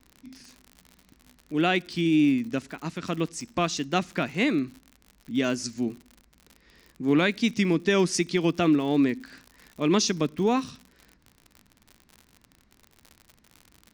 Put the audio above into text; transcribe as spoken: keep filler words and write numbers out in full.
אולי כי דווקא אף אחד לא ציפה שדווקא הם יעזבו. ואולי כי תימותאוס הכיר אותם לעומק. אבל מה שבטוח,